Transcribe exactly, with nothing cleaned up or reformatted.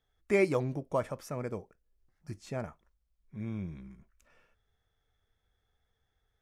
때 영국과 협상을 해도 늦지 않아. 음.